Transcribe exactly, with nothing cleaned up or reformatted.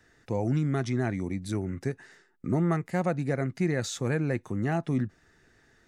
a un immaginario orizzonte, non mancava di garantire a sorella e cognato il